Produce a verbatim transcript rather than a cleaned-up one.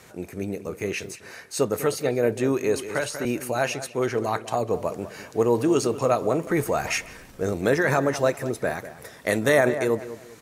in convenient locations. So the first thing I'm going to do is press the flash exposure lock toggle button. What it'll do is it'll put out one pre-flash, it'll measure how much light comes back, and then it'll